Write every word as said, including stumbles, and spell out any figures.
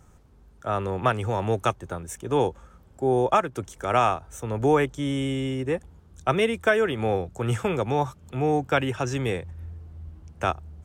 あの、まあ、日本は儲かってたんですけど、こうある時からその貿易でアメリカよりもこう日本がもう儲かり始めた